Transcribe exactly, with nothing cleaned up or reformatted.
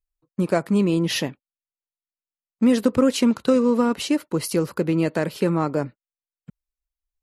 никак не меньше. Между прочим, кто его вообще впустил в кабинет архимага?